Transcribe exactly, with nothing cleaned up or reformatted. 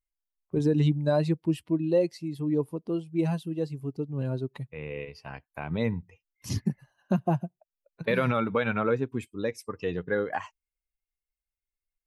Pues del gimnasio Push Pull Legs y subió fotos viejas suyas y fotos nuevas, ¿o qué? Exactamente. Pero no, bueno, no lo hice Push Pull Legs porque yo creo, ah,